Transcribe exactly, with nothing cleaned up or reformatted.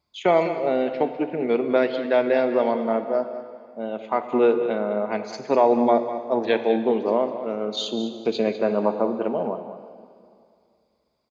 Şu an, eee, çok düşünmüyorum. Belki ilerleyen zamanlarda, eee, farklı, eee, hani, sıfır alma alacak olduğum zaman, eee, su seçeneklerine bakabilirim ama